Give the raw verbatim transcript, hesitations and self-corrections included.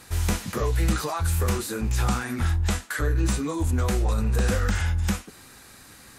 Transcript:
Broken clocks, frozen time, curtains move, no one there.